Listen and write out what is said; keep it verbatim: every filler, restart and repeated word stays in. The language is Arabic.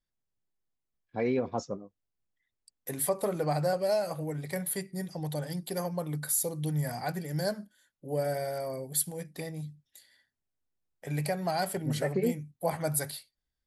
حقيقي وحصل اه. الفترة اللي بعدها بقى هو اللي كان فيه اتنين قاموا طالعين كده هما اللي كسروا الدنيا، عادل إمام و... واسمه ايه التاني اللي كان معاه في زكي. المشاغبين، وأحمد زكي.